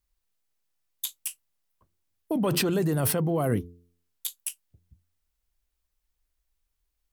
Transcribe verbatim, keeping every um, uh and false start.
Ụbọchị ole dị na Febụwarị?